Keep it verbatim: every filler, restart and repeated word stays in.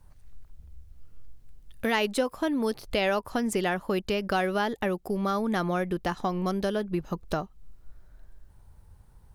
ৰাজ্যখন মুঠ তেৰখন জিলাৰ সৈতে গড়ৱাল আৰু কুমাঊঁ নামৰ দুটা সংমণ্ডলত বিভক্ত।